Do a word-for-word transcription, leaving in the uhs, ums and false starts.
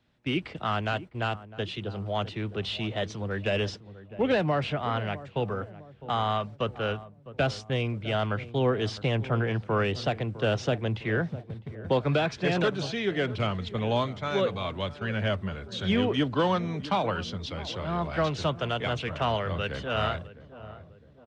speak. Uh, not not that she doesn't want to, but she had some laryngitis. We're gonna have Marsha on in October. Uh, but the best thing beyond Marsha Floor is Stan Turner in for a second uh, segment here. Welcome back, Stan. It's good to see you again, Tom. It's been a long time, well, about, what, three and a half minutes. And you, you, you've grown taller since I saw you last I've grown time. something, not yeah, necessarily taller, okay, but... Uh, right.